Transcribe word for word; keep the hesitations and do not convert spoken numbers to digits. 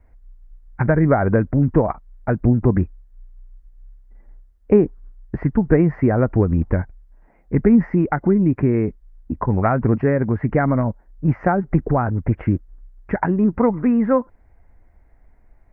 ad arrivare dal punto A al punto B. E se tu pensi alla tua vita e pensi a quelli che con un altro gergo si chiamano i salti quantici, cioè all'improvviso